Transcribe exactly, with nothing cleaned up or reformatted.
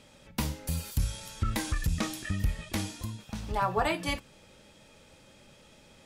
Now what I did